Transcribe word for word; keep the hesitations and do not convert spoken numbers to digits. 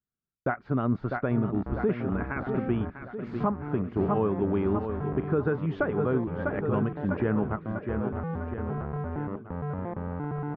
That's an unsustainable position. There has to be something to oil the wheels, because, as you say, although say economics in general, perhaps in general, perhaps in general.